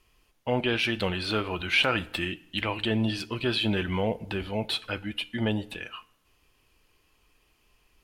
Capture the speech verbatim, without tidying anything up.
Engagé dans les œuvres de charité, il organise occasionnellement des ventes à but humanitaire.